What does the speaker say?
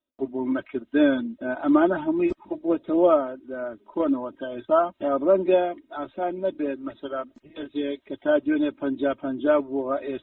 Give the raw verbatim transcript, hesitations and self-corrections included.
بۆ مەکردن ئەمانە هەمووی بۆتەوە لە کۆنەوە تا ئێستا ڕەنگە ئاسان نەبێت مەسەلا هێزێک کە تا دوێنێ پەنجا پەنجا بووە